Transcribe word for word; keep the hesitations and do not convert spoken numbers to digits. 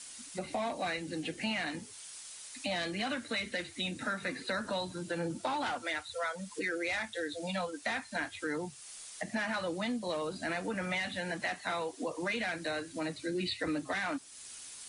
the fault lines in Japan. And the other place I've seen perfect circles is in fallout maps around nuclear reactors, and we know that that's not true. That's not how the wind blows, and I wouldn't imagine that that's how what radon does when it's released from the ground.